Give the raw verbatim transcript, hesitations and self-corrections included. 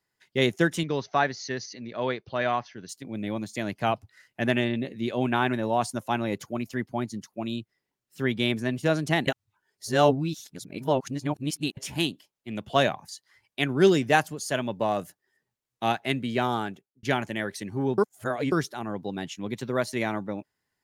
Yeah, he had thirteen goals, five assists in the oh eight playoffs for the when they won the Stanley Cup. And then in the oh nine, when they lost in the final, he had twenty-three points in twenty-three games. And then in twenty ten, still weak. A tank in the playoffs. And really, that's what set him above uh, and beyond Jonathan Ericsson, who will for first honorable mention. We'll get to the rest of the honorable